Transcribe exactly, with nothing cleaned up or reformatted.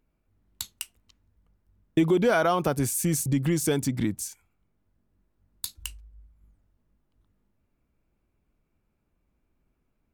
e go dey around thirty-six degrees centigrade.